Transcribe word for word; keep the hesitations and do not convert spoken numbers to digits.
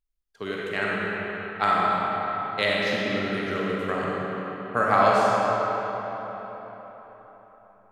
Toyota Camry, um, and she literally drove it from her house